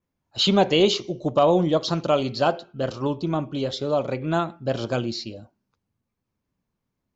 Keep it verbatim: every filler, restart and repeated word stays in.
Així mateix ocupava un lloc centralitzat vers l'última ampliació del regne vers Galícia.